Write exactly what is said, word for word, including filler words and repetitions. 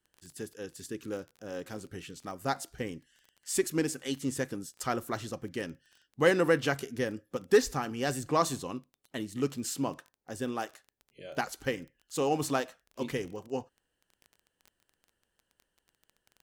testicular uh, cancer patients. Now that's pain. Six minutes and eighteen seconds, Tyler flashes up again. Wearing the red jacket again, but this time he has his glasses on and he's looking smug. As in like, yeah. that's pain. So almost like, okay, well, well